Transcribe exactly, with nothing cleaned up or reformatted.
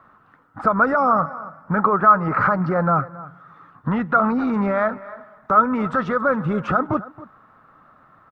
怎么样能够让你看见呢？你等一年，等你这些问题全部